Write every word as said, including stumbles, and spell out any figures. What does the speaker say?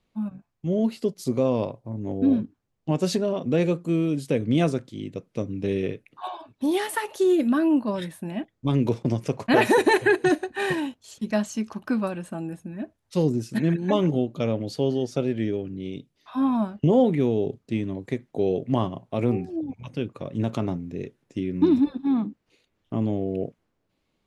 はい。もう一つが、あの、うん。私が大学自体が宮崎だったんで、宮崎マンゴーですね。マンゴーのところ、東国原さんですね。そうですね、マンゴーからも想像されるように、はい。農業っていうのは結構、まあ、あるんですよね。まあ、というか、田舎なんでっていうので、うんうんうん。あの、